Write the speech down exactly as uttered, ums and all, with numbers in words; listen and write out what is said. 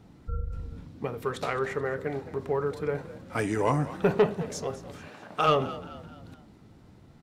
Am I the first Irish-American reporter today? Hi, you are. Excellent. Um,